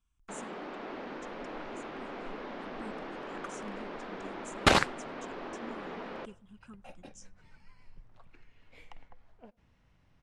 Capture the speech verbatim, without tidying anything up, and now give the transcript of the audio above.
Confidence.